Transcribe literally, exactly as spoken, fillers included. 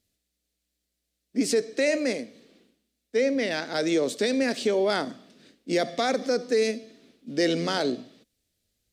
Dice, teme, teme a, a Dios, teme a Jehová y apártate del mal.